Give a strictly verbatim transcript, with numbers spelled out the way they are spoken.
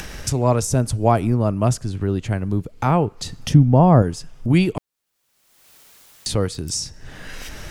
makes a lot of sense why Elon Musk is really trying to move out to Mars. We are sources.